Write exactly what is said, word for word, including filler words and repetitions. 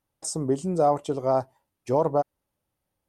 бэлэн зааварчилгаа жуур